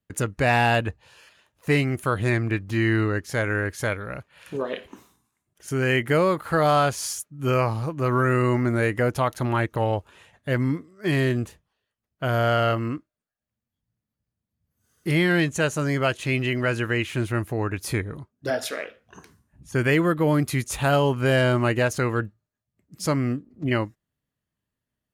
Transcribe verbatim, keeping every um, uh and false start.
it's a bad thing for him to do, et cetera, et cetera. Right. So they go across the the room and they go talk to Michael, and and um, Aaron says something about changing reservations from four to two. That's right. So they were going to tell them, I guess, over some, you know,